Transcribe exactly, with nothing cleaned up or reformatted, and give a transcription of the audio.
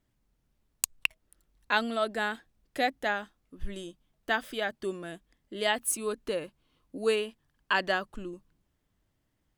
Aŋlɔgã, keta, ʋli, tafiatome, liatiwo te, woe, aɖaklu.